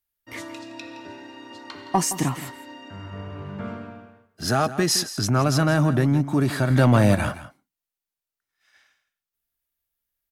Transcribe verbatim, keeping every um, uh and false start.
Ostrov. Zápis z nalezeného deníku Richarda Mayera.